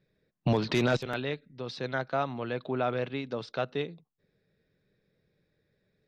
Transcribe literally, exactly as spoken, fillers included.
Multinazionalek dozenaka molekula berri dauzkate.